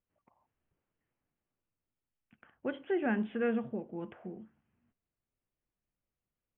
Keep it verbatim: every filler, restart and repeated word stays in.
我最喜欢吃的是火锅兔。